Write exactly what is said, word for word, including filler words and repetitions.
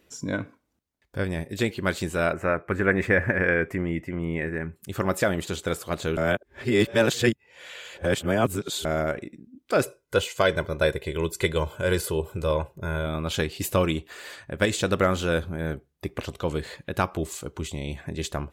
nie? Pewnie. Dzięki Marcin za, za podzielenie się e, tymi, tymi e, informacjami. Myślę, że teraz słuchacze e, to jest też fajne, nadaje takiego ludzkiego rysu do e, naszej historii wejścia do branży, e, tych początkowych etapów, później gdzieś tam